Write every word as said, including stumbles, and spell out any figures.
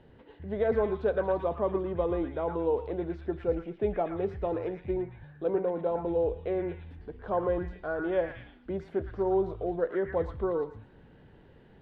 If you guys want to check them out, I'll probably leave a link down below in the description. If you think I missed on anything, let me know down below in the comments. And yeah, Beats Fit Pros over AirPods Pro.